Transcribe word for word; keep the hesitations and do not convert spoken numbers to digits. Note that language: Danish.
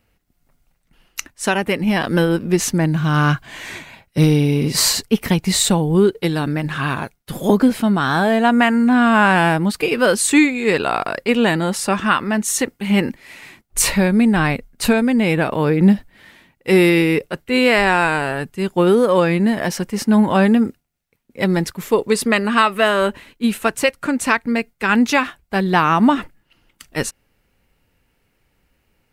Så er der den her med, hvis man har øh, ikke rigtig sovet, eller man har drukket for meget, eller man har måske været syg, eller et eller andet, så har man simpelthen Terminator-øjne. Øh, og det er, det er røde øjne, altså det er sådan nogle øjne, at man skulle få, hvis man har været i for tæt kontakt med ganja, der larmer. Altså